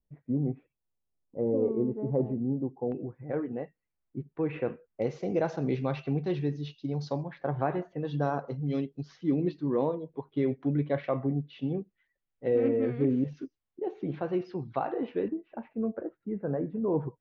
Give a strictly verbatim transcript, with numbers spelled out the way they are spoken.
filmes, é, Sim, ele se verdade. redimindo com o Harry, né? E, poxa, é sem graça mesmo. Acho que muitas vezes queriam só mostrar várias cenas da Hermione com ciúmes do Ron, porque o público ia achar bonitinho é, ver Uhum. isso. E assim, fazer isso várias vezes, acho que não precisa, né? E de novo.